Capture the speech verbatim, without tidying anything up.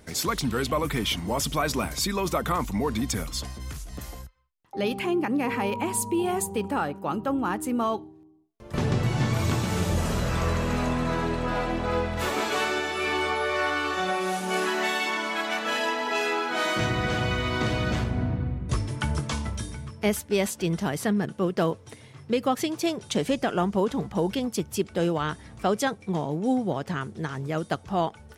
Selection varies by location. While supplies last, see Lowe's dot com for more details. 你聽緊嘅係 S B S 電台廣東話節目。S B S 電台新聞報導，美國聲稱，除非特朗普同普京直接對話，否則俄烏和談難有突破。